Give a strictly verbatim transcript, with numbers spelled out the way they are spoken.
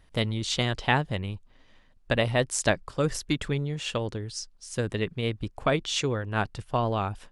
then you shan't have any. But a head stuck close between your shoulders, so that it may be quite sure not to fall off.